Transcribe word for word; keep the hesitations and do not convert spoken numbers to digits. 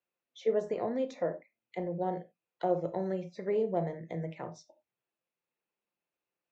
She was the only Turk and one of only three women in the council.